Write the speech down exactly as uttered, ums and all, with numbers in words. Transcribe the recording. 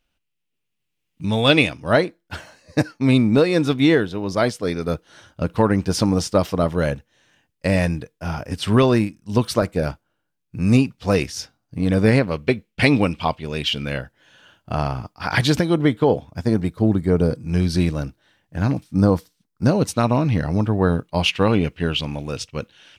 millennium, right? I mean, millions of years it was isolated, uh, according to some of the stuff that I've read. And uh, it's really looks like a neat place. You know, they have a big penguin population there. Uh, I just think it would be cool. I think it'd be cool to go to New Zealand. And I don't know if, no, it's not on here. I wonder where Australia appears on the list, but